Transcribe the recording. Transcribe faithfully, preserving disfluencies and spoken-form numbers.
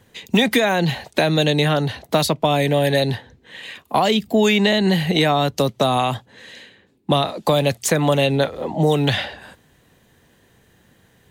Nykyään tämmöinen ihan tasapainoinen aikuinen ja tota, mä koen, että semmoinen mun